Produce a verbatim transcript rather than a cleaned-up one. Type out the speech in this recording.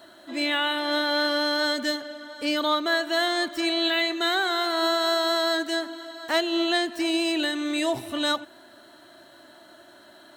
بعاد إرم ذات العماد التي لم يخلق